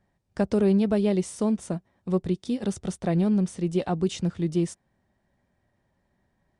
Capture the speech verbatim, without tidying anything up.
которые не боялись солнца, вопреки распространенным среди обычных людей.